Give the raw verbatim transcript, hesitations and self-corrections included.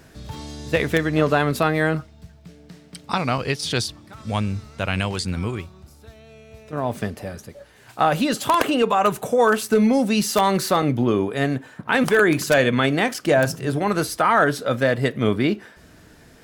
Is that your favorite Neil Diamond song, Aaron? I don't know. It's just one that I know was in the movie. They're all fantastic. Uh, he is talking about, of course, the movie Song Sung Blue, and I'm very excited. My next guest is one of the stars of that hit movie.